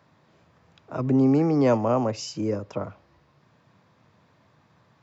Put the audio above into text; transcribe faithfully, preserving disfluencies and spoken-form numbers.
обними меня мама siatria